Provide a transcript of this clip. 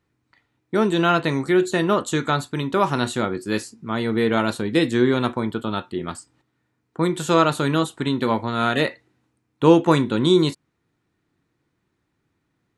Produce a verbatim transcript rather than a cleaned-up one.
よんじゅうななてんごキロ地点の中間スプリントは話は別です。マイオベール争いで重要なポイントとなっています。ポイント賞争いのスプリントが行われ、同ポイントにいに